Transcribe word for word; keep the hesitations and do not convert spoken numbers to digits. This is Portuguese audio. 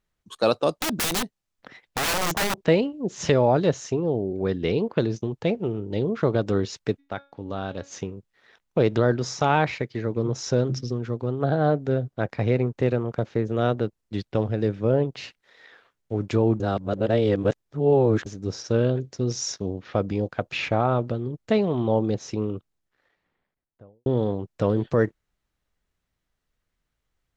Os caras estão até bem, né? Eles não têm, você olha assim o elenco, eles não têm nenhum jogador espetacular assim. O Eduardo Sacha, que jogou no Santos, não jogou nada, a carreira inteira nunca fez nada de tão relevante. O Joe da Badaraema, o José do Santos, o Fabinho Capixaba, não tem um nome assim tão, tão importante.